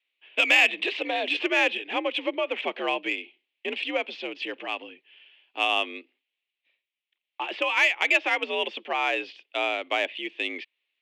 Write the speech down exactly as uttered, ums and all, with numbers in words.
Imagine, just imagine, just imagine how much of a motherfucker I'll be in a few episodes here, probably. Um, so I, I guess I was a little surprised uh, by a few things.